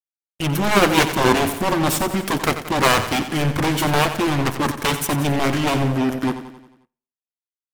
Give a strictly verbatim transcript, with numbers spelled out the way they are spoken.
I due aviatori furono subito catturati e imprigionati nella fortezza di Marienburg.